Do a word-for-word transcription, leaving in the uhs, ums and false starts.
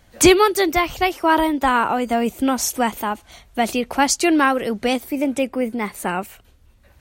Dim ond yn dechrau chwarae'n dda oedd e wythnos diwethaf, felly'r cwestiwn mawr yw beth fydd yn digwydd nesaf.